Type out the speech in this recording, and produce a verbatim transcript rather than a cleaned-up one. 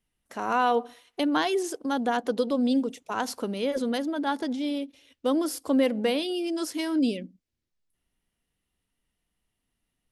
Cal é mais uma data do domingo de Páscoa mesmo, mais uma data de vamos comer bem e nos reunir.